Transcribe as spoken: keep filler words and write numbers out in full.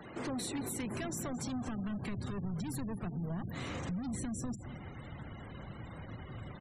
Ensuite, c'est quinze centimes par vingt-quatre euros, dix euros par mois, mille cinq cents